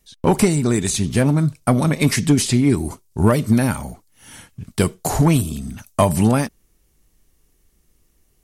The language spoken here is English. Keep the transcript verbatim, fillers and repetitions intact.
Okay, ladies and gentlemen, I want to introduce to you right now the Queen of Latin.